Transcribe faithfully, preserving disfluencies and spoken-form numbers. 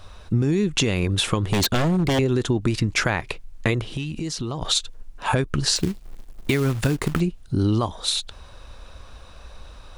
Move James from his own dear little beaten track, and he is lost, hopelessly, irrevocably lost.